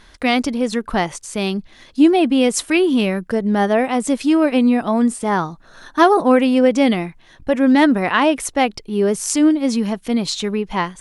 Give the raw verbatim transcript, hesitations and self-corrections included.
granted his request, saying, "You may be as free here, good mother, as if you were in your own cell. I will order you a dinner, but remember I expect you as soon as you have finished your repast."